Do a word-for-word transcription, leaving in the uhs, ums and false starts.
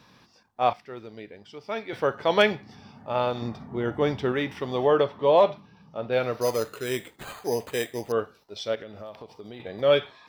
after the meeting. So thank you for coming, and we're going to read from the Word of God, and then our brother Craig will take over the second half of the meeting. Now,